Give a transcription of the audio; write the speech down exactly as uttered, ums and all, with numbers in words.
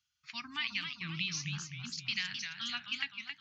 forma i el convís inspirats en l'arquitectura